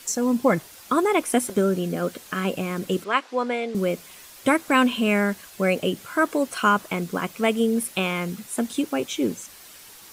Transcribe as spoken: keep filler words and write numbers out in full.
So important. On that accessibility note, I am a black woman with dark brown hair, wearing a purple top and black leggings and some cute white shoes.